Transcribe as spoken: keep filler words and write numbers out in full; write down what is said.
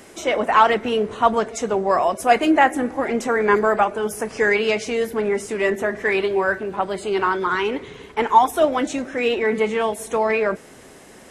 Shit without it being public to the world. So I think that's important to remember about those security issues when your students are creating work and publishing it online. And also once you create your digital story or